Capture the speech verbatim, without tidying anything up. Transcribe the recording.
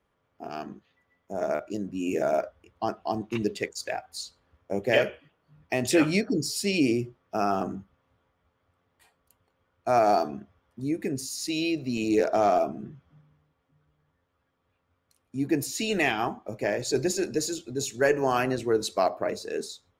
um, uh, in the uh, on, on in the tick stats. Okay, yep. and so yep. you can see um, um, you can see the um, you can see now. Okay, so this is this is this red line is where the spot price is.